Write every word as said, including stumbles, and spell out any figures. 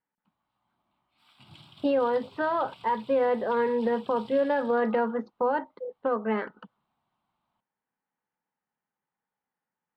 He also appeared on the popular World of Sport program.